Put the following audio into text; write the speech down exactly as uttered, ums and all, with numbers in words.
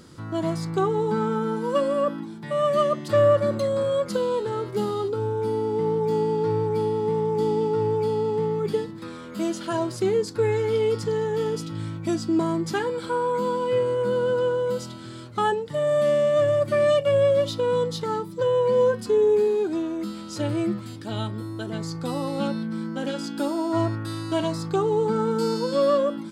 Let us go up, up to the mountain of the Lord. His house is greatest, his mountain highest, and every nation shall flow to him, saying, Come, let us go up, let us go up, let us go up.